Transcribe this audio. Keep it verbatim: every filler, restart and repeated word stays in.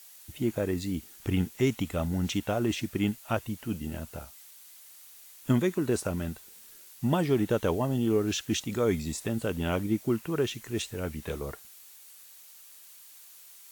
fiecare zi, prin etica muncii tale și prin atitudinea ta. În Vechiul Testament, majoritatea oamenilor își câștigau existența din agricultură și creșterea vitelor.